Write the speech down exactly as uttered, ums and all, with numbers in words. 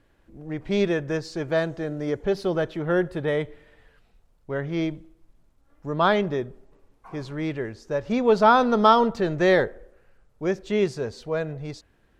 repeated this event in the epistle that you heard today, where he reminded his readers that he was on the mountain there with Jesus when he